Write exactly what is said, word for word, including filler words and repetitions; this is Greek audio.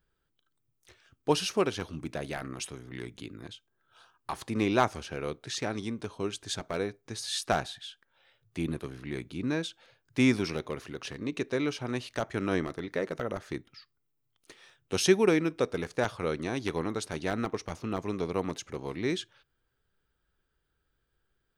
Πόσες φορές έχουν πει τα Γιάννενα στο βιβλίο Guinness? Αυτή είναι η λάθος ερώτηση αν γίνεται χωρίς τις απαραίτητες συστάσεις. Τι είναι το βιβλίο Guinness, τι είδους ρεκόρ φιλοξενεί και τέλος αν έχει κάποιο νόημα τελικά η καταγραφή τους. Το σίγουρο είναι ότι τα τελευταία χρόνια γεγονότα στα Γιάννενα προσπαθούν να βρουν τον δρόμο της προβολής